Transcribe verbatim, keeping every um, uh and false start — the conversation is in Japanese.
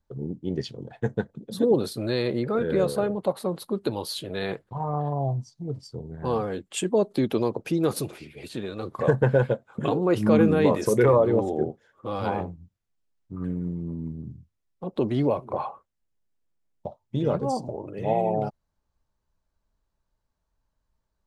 いいんでしょうね。そうですね。意外と野菜もたくさん作ってますしね。ああ、そうですよね。はい。千葉っていうとなんかピーナッツのイメージでなんか、あんま惹かれないですけど。まあ、それはありますけど。はい。うん。あと、ビワか。あ、ビワですか。ビワもね。